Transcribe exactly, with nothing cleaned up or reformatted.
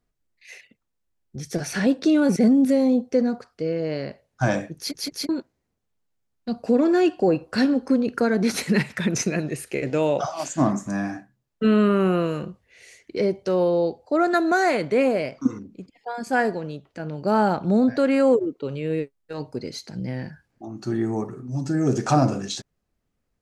実は最近は全然行ってなくて、はい。一番コロナ以降一回も国から出てない感じなんですけど、ああ、そうなんですね。うん。えっと、コロナ前でうん。一番最後に行ったのが、モンはい。トリオールとニューヨークでしたね。モントリオール。モントリオールってカナダでした。